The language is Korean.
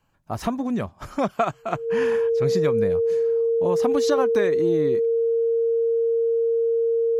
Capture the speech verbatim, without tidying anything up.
아, 삼 부군요. 정신이 없네요. 어, 삼 부 시작할 때 이